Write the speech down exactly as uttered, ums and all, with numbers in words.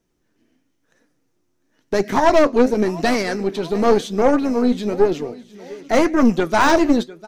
They caught up with them in Dan, which is the most northern region of Israel. Abram divided his